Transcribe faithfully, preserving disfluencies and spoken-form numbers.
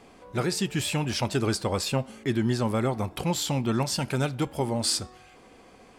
La restitution du chantier de restauration et de mise en valeur d'un tronçon de l'ancien canal de Provence.